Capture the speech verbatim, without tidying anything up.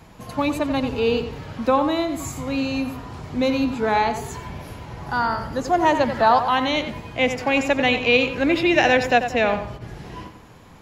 twenty-seven ninety-eight. Dolman sleeve mini dress. Um, this one has a belt on it. It's twenty-seven ninety-eight. Let me show you the other stuff too.